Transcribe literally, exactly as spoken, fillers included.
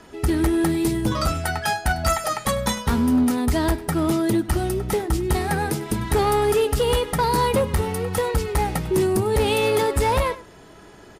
అమ్మగా కోరుకుంటున్నా కోరికే పాడుకుంటున్నా నూరేళ్ళు జర